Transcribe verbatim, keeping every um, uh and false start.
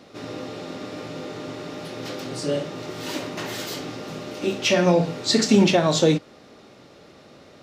It's a eight channel, sixteen channel, sorry.